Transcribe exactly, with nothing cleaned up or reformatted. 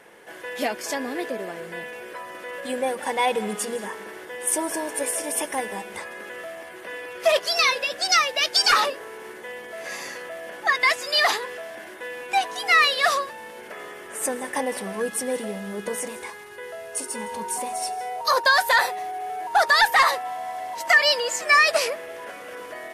役者なめてるわよね。夢を叶える道には想像を絶する世界があった。できないできないできない、私にはできないよ。そんな彼女を追い詰めるように訪れた父の突然死。お父さんお父さん、一人にしないで。